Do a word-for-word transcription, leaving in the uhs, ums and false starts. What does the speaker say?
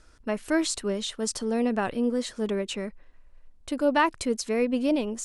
My first wish was to learn about English literature, to go back to its very beginnings.